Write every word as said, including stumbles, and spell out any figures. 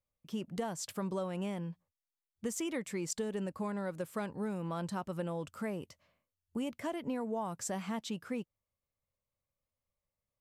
keep dust from blowing in. The cedar tree stood in the corner of the front room on top of an old crate. We had cut it near walks a Hatchie Creek.